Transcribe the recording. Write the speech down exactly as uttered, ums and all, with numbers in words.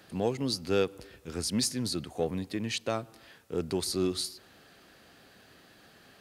Можност да размислим за духовните неща, да